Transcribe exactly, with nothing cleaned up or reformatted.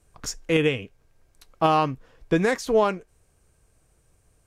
It ain't. Um, the next one,